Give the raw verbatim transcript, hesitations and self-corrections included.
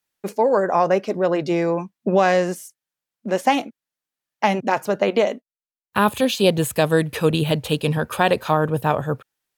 forward, all they could really do was the same. And that's what they did. After she had discovered Cody had taken her credit card without her